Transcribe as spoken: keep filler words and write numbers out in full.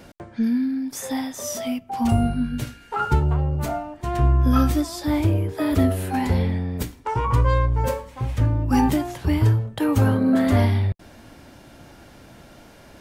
Mm, ça c'est bon. Lovers say that a friend, when they're thrilled or romance.